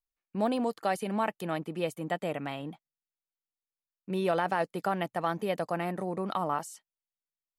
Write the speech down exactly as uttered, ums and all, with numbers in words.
Monimutkaisin markkinointiviestintätermein. Mio läväytti kannettavan tietokoneen ruudun alas.